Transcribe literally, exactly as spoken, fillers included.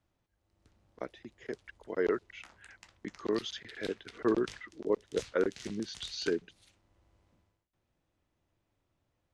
But he kept quiet, because he had heard what the alchemist said.